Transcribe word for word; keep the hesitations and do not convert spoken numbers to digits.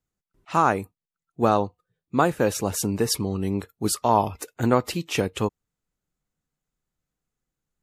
Hi. Well, my first lesson this morning was art, and our teacher taught